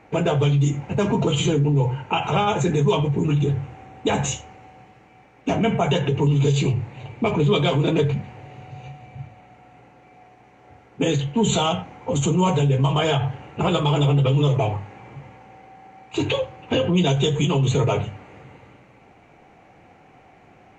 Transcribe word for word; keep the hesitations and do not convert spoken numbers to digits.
mandat validé attends que constitution est ah c'est des voix pour promulguer yati il n'y a même pas d'acte de promulgation ma que je regarde on a mais tout ça on se noie dans les mamaya dans la marana dans banguna baba c'est tout oui na terre puis non vous serez pas